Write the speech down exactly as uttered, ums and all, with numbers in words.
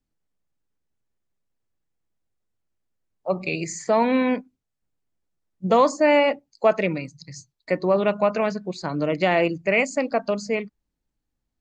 Ok, son doce cuatrimestres, que tú vas a durar cuatro meses cursándola. Ya el trece, el catorce y el